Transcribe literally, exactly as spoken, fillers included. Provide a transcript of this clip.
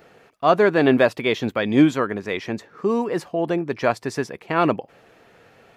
Other than investigations by news organizations, who is holding the justices accountable?